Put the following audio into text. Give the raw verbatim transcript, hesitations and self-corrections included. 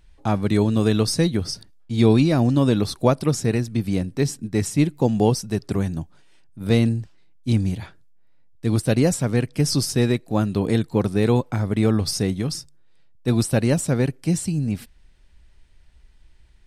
Abrió uno de los sellos, y oí a uno de los cuatro seres vivientes decir con voz de trueno: «Ven y mira». ¿Te gustaría saber qué sucede cuando el Cordero abrió los sellos? ¿Te gustaría saber qué significa?